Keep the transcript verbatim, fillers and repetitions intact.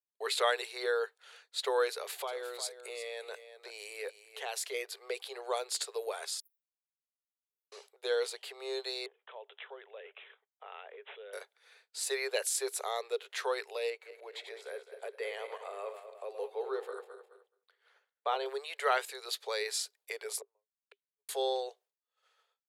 We're starting to hear stories of fires in the Cascades making runs to the west. There's a community called Detroit Lake. Uh, it's a city that sits on the Detroit Lake, which is a, a dam of a local river. Bonnie, when you drive through this place, it is full